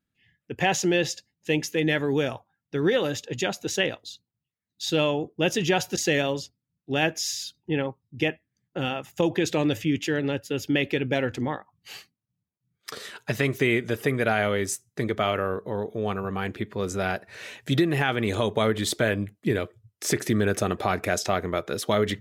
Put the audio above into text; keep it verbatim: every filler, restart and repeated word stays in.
The pessimist thinks they never will. The realist adjusts the sails. So let's adjust the sails. Let's, you know, get uh, focused on the future, and let's let's make it a better tomorrow. I think the the thing that I always think about or or want to remind people is that if you didn't have any hope, why would you spend, you know, sixty minutes on a podcast talking about this? Why would you